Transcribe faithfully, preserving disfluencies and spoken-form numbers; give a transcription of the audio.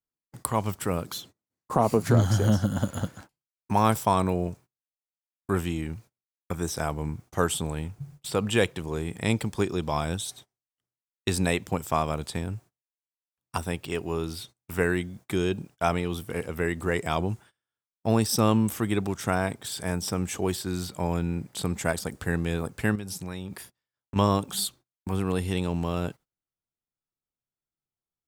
Crop of trucks. Crop of trucks, yes. My final review of this album, personally, subjectively, and completely biased, is an eight point five out of ten. I think it was very good. I mean, it was a very great album. Only some forgettable tracks and some choices on some tracks like Pyramid, like Pyramid's length. Monks wasn't really hitting on much.